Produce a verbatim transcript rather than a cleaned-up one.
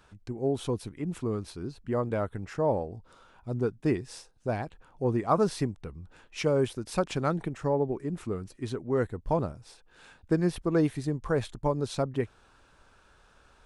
to all sorts of influences beyond our control, and that this, that, or the other symptom shows that such an uncontrollable influence is at work upon us, then this belief is impressed upon the subject.